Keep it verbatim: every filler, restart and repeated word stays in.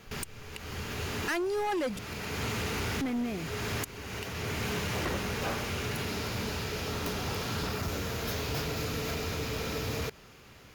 Anyiwo le nene.